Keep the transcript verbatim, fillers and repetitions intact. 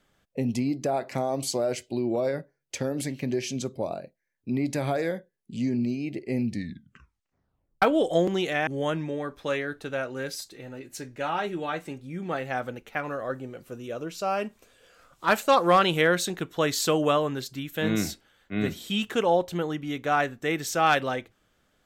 Indeed.com slash Blue Wire. Terms and conditions apply. Need to hire? You need Indeed. I will only add one more player to that list, and it's a guy who I think you might have a counter argument for the other side. I've thought Ronnie Harrison could play so well in this defense mm, mm. that he could ultimately be a guy that they decide, like,